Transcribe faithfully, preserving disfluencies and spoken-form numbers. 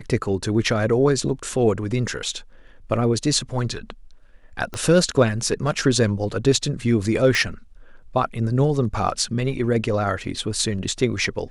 spectacle to which I had always looked forward with interest, but I was disappointed. At the first glance it much resembled a distant view of the ocean, but in the northern parts many irregularities were soon distinguishable.